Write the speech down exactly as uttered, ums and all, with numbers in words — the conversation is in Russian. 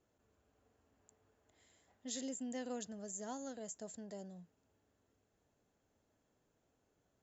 железнодорожного зла ростов на дону